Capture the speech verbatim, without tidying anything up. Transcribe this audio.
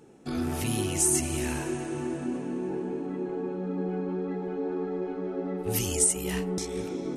Wizja. Wizja.